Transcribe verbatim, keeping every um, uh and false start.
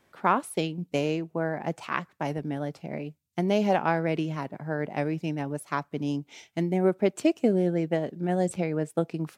crossing, they were attacked by the military. And they had already had heard everything that was happening. And they were particularly, the military was looking